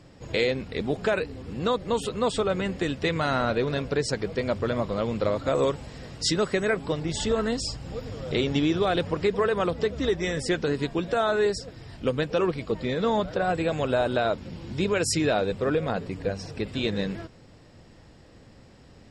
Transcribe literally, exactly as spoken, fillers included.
En buscar no, no, no solamente el tema de una empresa que tenga problemas con algún trabajador, sino generar condiciones individuales, porque hay problemas, los textiles tienen ciertas dificultades, los metalúrgicos tienen otras, digamos, la, la diversidad de problemáticas que tienen